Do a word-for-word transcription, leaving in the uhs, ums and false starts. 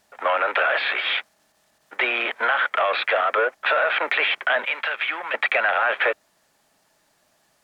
neununddreißig. Die Nachtausgabe veröffentlicht ein Interview mit Generalfeldmarschall